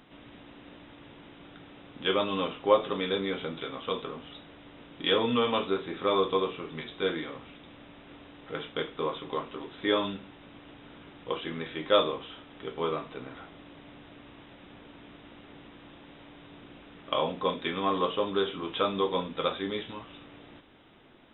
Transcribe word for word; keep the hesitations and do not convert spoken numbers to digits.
Llevan unos cuatro milenios entre nosotros, y aún no hemos descifrado todos sus misterios respecto a su construcción o significados que puedan tener. ¿Aún continúan los hombres luchando contra sí mismos?